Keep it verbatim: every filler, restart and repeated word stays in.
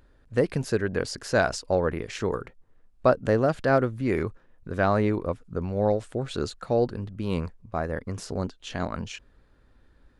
They considered their success already assured, but they left out of view the value of the moral forces called into being by their insolent challenge.